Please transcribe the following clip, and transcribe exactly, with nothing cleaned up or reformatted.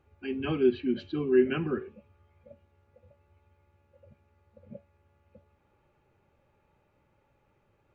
I notice you still remember it.